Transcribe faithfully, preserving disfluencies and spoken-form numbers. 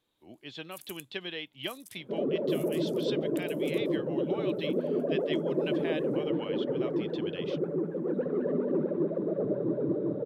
is enough to intimidate young people into a specific kind of behavior or loyalty that they wouldn't have had otherwise without the intimidation.